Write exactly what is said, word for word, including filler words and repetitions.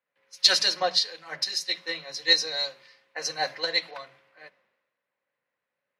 It's just as much an artistic thing as it is a as an athletic one.